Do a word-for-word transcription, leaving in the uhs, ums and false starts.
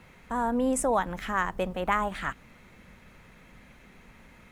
มีส่วนค่ะเป็นไปได้ค่ะ